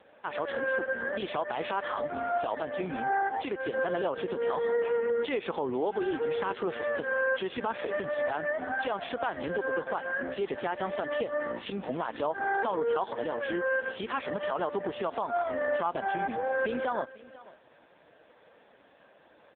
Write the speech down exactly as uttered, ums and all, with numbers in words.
大勺陈醋，一勺白砂糖，搅拌均匀。这个简单的料汁就调好。这时候萝卜也已经杀出了水分，只需把水分挤干，这样吃半年都不会坏。接着加姜蒜片、青红辣椒，倒入调好的料汁，其他什么调料都不需要放了，抓拌均匀，冰箱了。